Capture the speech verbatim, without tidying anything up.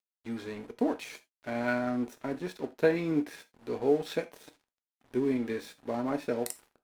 using a torch. And I just obtained the whole set doing this by myself